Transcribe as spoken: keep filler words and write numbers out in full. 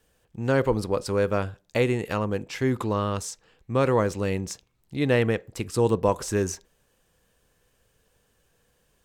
No problems whatsoever, eighteen element true glass, motorized lens, you name it, ticks all the boxes.